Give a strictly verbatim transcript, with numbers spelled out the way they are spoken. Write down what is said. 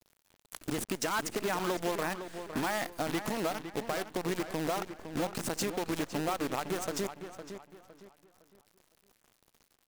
जिसकी जांच के लिए हम लोग बोल रहे हैं। मैं लिखूंगा, उपायुक्त को भी लिखूंगा, मुख्य सचिव को भी लिखूंगा, विभागीय सचिव